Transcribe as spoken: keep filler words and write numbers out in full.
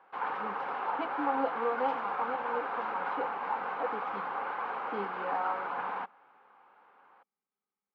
hết năng lượng luôn đấy, nó không hết năng lượng không nói chuyện nữa thì thì, thì uh,